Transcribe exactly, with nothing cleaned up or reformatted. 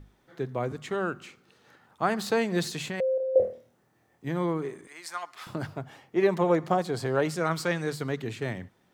by the church. I am saying this to Shane. You know, he's not, he didn't pull any punches here. Right? He said, I'm saying this to make you ashamed.